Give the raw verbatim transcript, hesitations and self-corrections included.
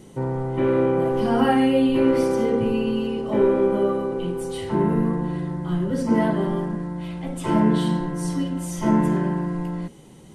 Like I used to be, although it's true, I was never attention, sweet center.